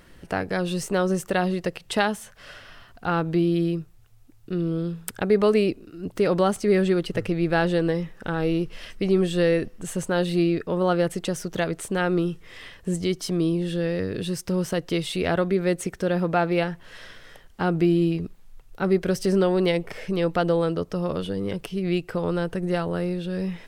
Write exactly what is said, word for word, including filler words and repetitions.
Tak a že si naozaj stráži taký čas, aby, um, aby boli tie oblasti v jeho živote také vyvážené. Aj vidím, že sa snaží oveľa viac času tráviť s nami, s deťmi, že, že z toho sa teší a robí veci, ktoré ho bavia, aby, aby proste znovu nejak neupadol len do toho, že nejaký výkon a tak ďalej, že